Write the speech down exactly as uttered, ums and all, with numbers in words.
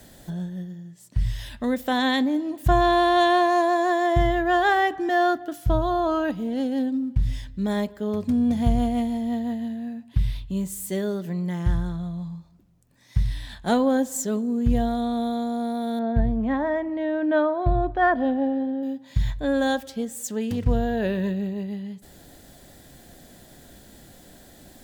Refining fire, I'd melt before him. My golden hair is silver now. I was so young, I knew no better, loved his sweet words.